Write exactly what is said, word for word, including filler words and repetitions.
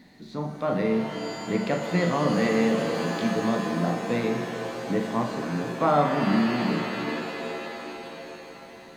Son palais, les cap fers en l'air, qui demandent la paix, les Français n'ont pas voulu.